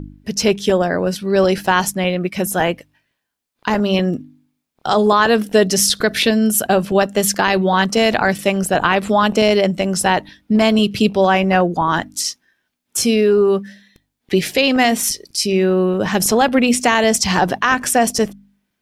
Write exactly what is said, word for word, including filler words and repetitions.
particular was really fascinating because, like, I mean, a lot of the descriptions of what this guy wanted are things that I've wanted and things that many people I know want. To be famous, to have celebrity status, to have access to